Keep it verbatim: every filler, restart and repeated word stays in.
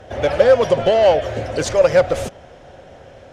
The man with the ball is going to have to